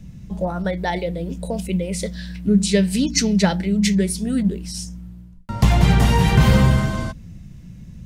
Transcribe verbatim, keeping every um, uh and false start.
com a Medalha da Inconfidência no dia vinte e um de abril de dois mil e dois.